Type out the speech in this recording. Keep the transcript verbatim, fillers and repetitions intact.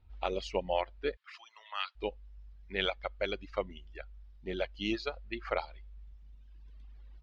Alla sua morte fu inumato nella cappella di famiglia, nella chiesa dei Frari.